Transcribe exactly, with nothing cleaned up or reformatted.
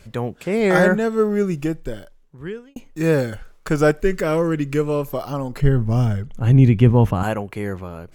don't care. I never really get that. Really? Yeah. Because I think I already give off a I don't care vibe. I need to give off a I don't care vibe.